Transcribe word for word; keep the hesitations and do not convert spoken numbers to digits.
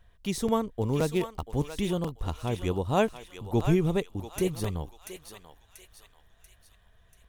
কিছুমান অনুৰাগীৰ আপত্তিজনক ভাষাৰ ব্যৱহাৰ গভীৰভাৱে উদ্বেগজনক।